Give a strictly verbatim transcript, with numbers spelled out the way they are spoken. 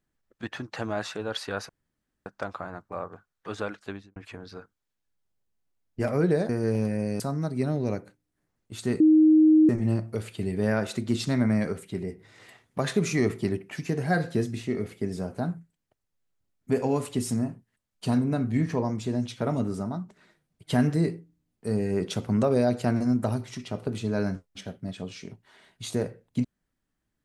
Bütün temel şeyler siyasetten kaynaklı abi. Özellikle bizim ülkemizde. Ya öyle eee, insanlar genel olarak işte sistemine öfkeli veya işte geçinememeye öfkeli. Başka bir şeye öfkeli. Türkiye'de herkes bir şeye öfkeli zaten. Ve o öfkesini kendinden büyük olan bir şeyden çıkaramadığı zaman kendi eee, çapında veya kendinden daha küçük çapta bir şeylerden çıkartmaya çalışıyor. İşte